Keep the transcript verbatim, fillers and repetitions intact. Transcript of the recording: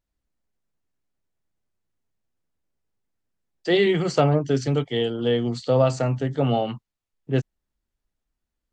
Sí, justamente siento que le gustó bastante como